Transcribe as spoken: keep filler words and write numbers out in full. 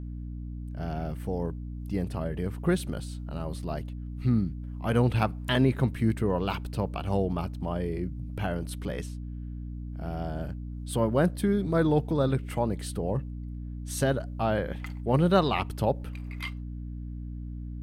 uh, for the entirety of Christmas. And I was like, hmm, I don't have any computer or laptop at home at my parents' place. Uh, so I went to my local electronics store, said I wanted a laptop,